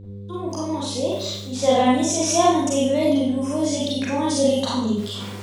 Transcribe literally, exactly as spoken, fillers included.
Pour commencer, il sera nécessaire d'intégrer de nouveaux équipements électroniques.